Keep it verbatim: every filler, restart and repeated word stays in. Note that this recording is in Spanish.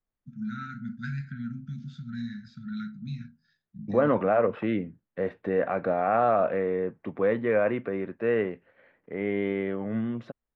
Popular, ¿me puedes describir un poco sobre, sobre la comida? Entiendo. Bueno, claro, sí. Este, acá eh, tú puedes llegar y pedirte eh, un